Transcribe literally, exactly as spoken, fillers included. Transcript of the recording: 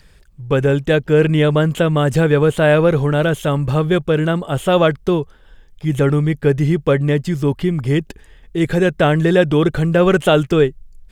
बदलत्या कर नियमांचा माझ्या व्यवसायावर होणारा संभाव्य परिणाम असा वाटतो की जणू मी कधीही पडण्याची जोखीम घेत एखाद्या ताणलेल्या दोरखंडावर चालतोय.